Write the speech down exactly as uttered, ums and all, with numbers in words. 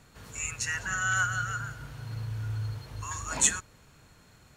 Angela, oh,